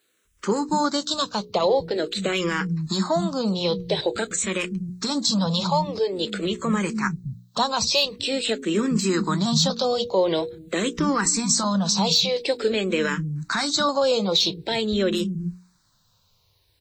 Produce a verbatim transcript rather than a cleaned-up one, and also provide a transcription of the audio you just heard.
逃亡できなかった多くの機体が日本軍によって捕獲され、現地の日本軍に組み込まれた。だがせんきゅうひゃくよんじゅうごねん初頭以降の大東亜戦争の最終局面では、海上護衛の失敗により、